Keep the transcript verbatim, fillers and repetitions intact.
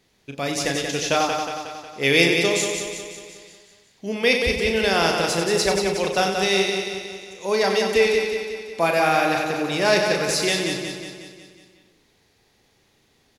el país se han hecho ya eventos. Un mes que tiene una trascendencia muy importante, obviamente, para las comunidades que recién